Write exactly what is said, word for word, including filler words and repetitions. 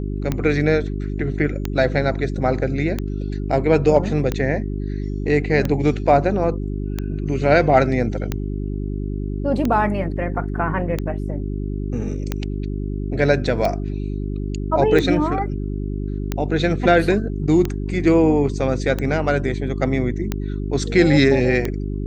Computer जी ने fifty fifty lifeline आपके इस्तेमाल कर ली है। आपके पास दो ऑप्शन बचे हैं, एक है दुग्ध उत्पादन और दूसरा है बाढ़ नियंत्रण। तो जी बाढ़ नियंत्रण पक्का हंड्रेड परसेंट। गलत जवाब। ऑपरेशन ऑपरेशन फ्लड दूध की जो समस्या थी ना हमारे देश में, जो कमी हुई थी, उसके लिए